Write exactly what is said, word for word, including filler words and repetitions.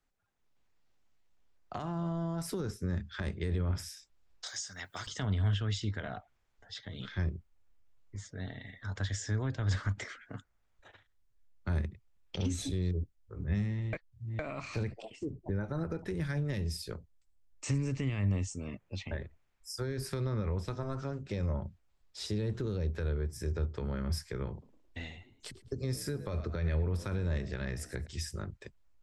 ああ、そうですね。はい、やります。そうですよね。やっぱ秋田も日本酒美味しいから、確かに。はい、ですね。あ、確かにすごい食べたくなってくるな。はい。美味キスしいですよね。ねか。ただ、キスってなかなか手に入んないですよ。全然手に入らないですね。確かに。はい。そういう、そうなんだろう、お魚関係の知り合いとかがいたら別だと思いますけど、ええ。基本的にスーパーとかには卸されないじゃないですか、キスなんて。